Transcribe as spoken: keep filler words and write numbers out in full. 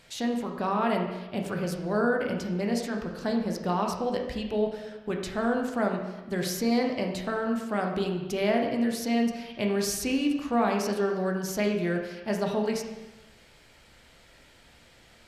for God and, and for his word, and to minister and proclaim his gospel, that people would turn from their sin and turn from being dead in their sins and receive Christ as our Lord and Savior, as the Holy